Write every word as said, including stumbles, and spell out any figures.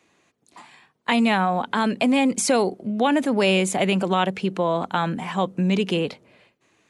I know. Um, and then so one of the ways I think a lot of people um, help mitigate